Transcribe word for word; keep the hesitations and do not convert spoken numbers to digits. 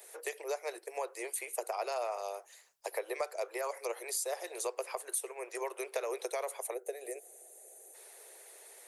التكنو ده احنا الاتنين مودين فيه، فتعالى هكلمك قبليها واحنا رايحين الساحل نظبط حفله سولومون دي برضو. انت لو انت تعرف حفلات تاني اللي انت